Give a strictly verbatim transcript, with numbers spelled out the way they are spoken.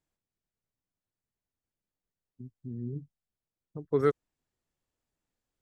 Ujú. No, pues